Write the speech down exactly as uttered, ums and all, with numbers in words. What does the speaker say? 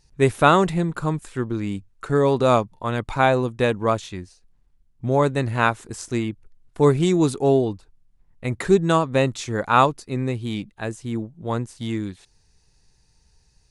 They found him comfortably curled up on a pile of dead rushes, more than half asleep, for he was old and could not venture out in the heat as he once used.